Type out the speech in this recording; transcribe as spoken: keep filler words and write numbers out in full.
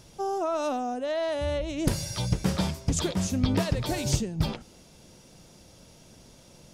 Prescription medication.